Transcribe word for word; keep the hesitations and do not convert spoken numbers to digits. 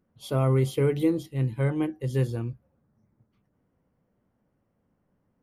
saw a resurgence in Hermetism.